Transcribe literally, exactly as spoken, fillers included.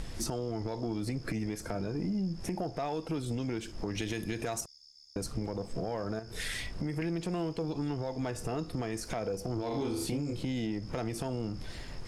São jogos incríveis, cara. E sem contar outros números, tipo G T A como God of War, né? Infelizmente eu não, tô, não jogo mais tanto, mas, cara, são jogos, assim, que pra mim são